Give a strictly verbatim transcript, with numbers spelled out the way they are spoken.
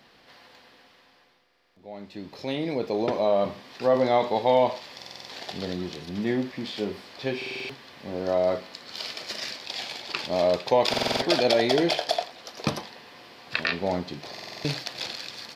I'm going to clean with the uh, rubbing alcohol. I'm going to use a new piece of tissue or uh, uh, cloth paper that I used. I'm going to clean